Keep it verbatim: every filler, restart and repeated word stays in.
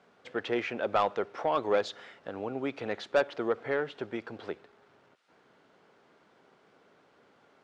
Transportation about their progress and when we can expect the repairs to be complete.